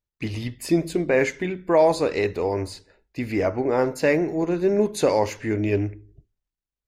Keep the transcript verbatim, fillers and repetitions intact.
Beliebt sind zum Beispiel Browser-Add-ons, die Werbung anzeigen oder den Nutzer ausspionieren.